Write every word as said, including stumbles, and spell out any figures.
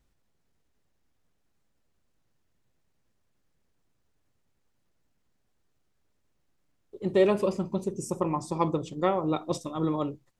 انت ايه رايك في اصلا كونسيبت السفر مع الصحاب ده، بتشجعه ولا لا اصلا قبل ما اقول لك؟